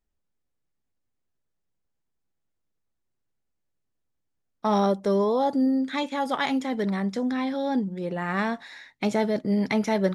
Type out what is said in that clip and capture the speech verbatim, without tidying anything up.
Ờ, tớ hay theo dõi anh trai vượt ngàn chông gai hơn vì là anh trai vượt anh trai vượt